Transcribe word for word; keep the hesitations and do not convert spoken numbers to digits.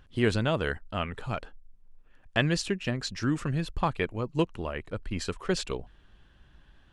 Here's another, uncut." And Mister Jenks drew from his pocket what looked like a piece of crystal.